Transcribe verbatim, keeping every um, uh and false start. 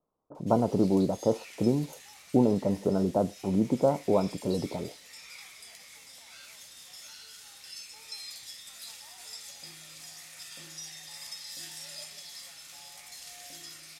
van atribuir a aquests crims una intencionalitat política o anticlerical.